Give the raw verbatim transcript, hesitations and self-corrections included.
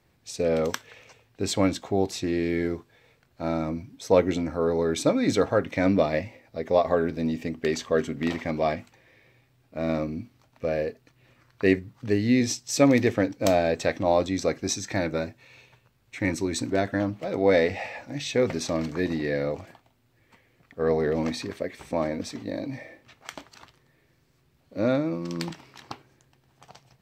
So this one's cool too. Um, sluggers and hurlers. Some of these are hard to come by, like a lot harder than you think base cards would be to come by. Um, but they've they used so many different uh, technologies. Like this is kind of a translucent background. By the way, I showed this on video earlier. Let me see if I can find this again. Um,